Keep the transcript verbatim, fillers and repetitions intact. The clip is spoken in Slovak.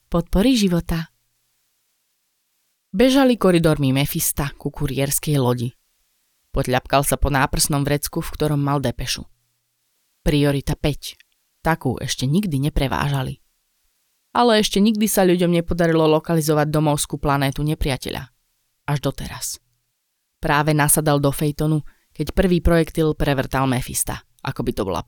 Podpory života. Bežali koridormi Mefista ku kurierskej lodi. Podľapkal sa po náprsnom vrecku, v ktorom mal depešu. Priorita päť. Takú ešte nikdy neprevážali. Ale ešte nikdy sa ľuďom nepodarilo lokalizovať domovskú planétu nepriateľa. Až doteraz. Práve nasadal do Phaetonu, keď prvý projektil prevrtal Mefista, ako by to bola